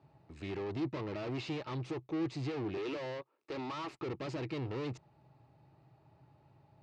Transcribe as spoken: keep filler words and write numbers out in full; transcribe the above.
विरोधी पंगडाविशीं आमचो कोच जें उलयलो तें माफ करपासारकें न्हयच.